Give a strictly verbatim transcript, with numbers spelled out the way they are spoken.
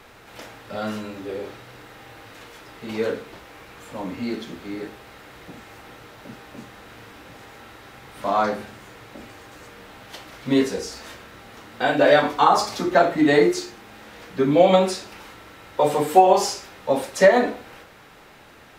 and uh, here from here to here five meters, and I am asked to calculate the moment of a force of ten